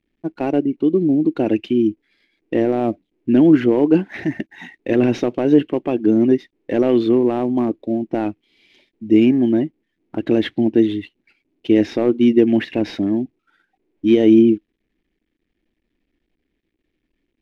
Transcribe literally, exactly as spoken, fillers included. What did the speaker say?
na cara de todo mundo, cara, que ela não joga, ela só faz as propagandas. Ela usou lá uma conta demo, né? Aquelas contas que é só de demonstração. E aí